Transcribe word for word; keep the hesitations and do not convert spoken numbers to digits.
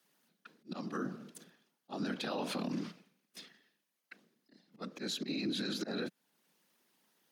number on their telephone. What this means is that if